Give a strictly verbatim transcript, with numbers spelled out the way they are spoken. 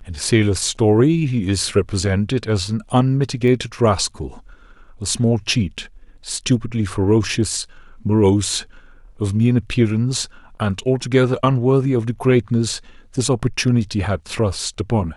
In Sailor's story, he is represented as an unmitigated rascal, a small cheat, stupidly ferocious, morose, of mean appearance, and altogether unworthy of the greatness this opportunity had thrust upon